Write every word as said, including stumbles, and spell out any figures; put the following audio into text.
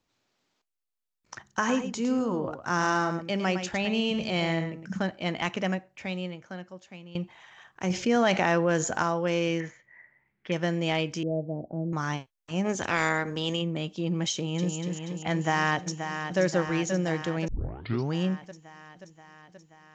I do. Um, in my training and cl- in academic training and clinical training, I feel like I was always given the idea that our minds are meaning-making machines, and that that there's a reason they're doing doing.